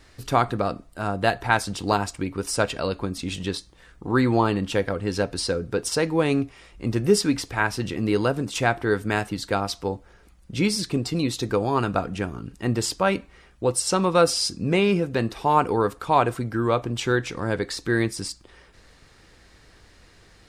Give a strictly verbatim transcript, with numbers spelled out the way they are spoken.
We've talked about uh, that passage last week with such eloquence. You should just rewind and check out his episode. But segueing into this week's passage in the eleventh chapter of Matthew's Gospel, Jesus continues to go on about John. And despite what some of us may have been taught or have caught if we grew up in church or have experienced this